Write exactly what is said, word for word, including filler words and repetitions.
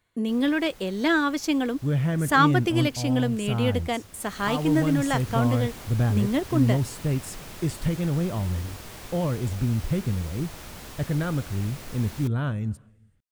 നിങ്ങളുടെ എല്ലാ ആവശ്യങ്ങളും സാമ്പത്തിക ലക്ഷ്യങ്ങളും നേടിയെടുക്കാൻ സഹായിക്കുന്നതിനുള്ള അക്കൗണ്ടുകൾ നിങ്ങൾക്കുണ്ട്.